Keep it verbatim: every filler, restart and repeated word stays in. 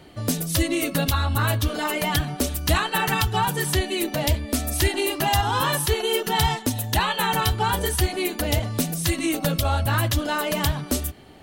Sinibe mama Julaya, Dana Rangozi Sinibe, Sinibe, oh Sinibe, Dana Rangozi Sinibe, Sinibe brother Julaya.